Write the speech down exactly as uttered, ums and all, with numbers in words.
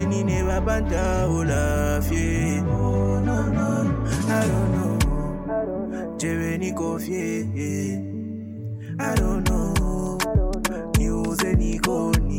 Ni ne va banta ola fie. Oh no no, I don't know. Jeve ni kofie. I don't know. Ni uze ni koni.